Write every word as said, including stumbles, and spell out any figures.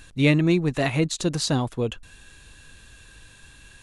the enemy with their heads to the southward.